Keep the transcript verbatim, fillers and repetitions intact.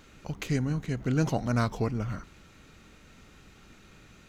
โอเคไม่โอเคเป็นเรื่องของอนาคตเหรอฮะ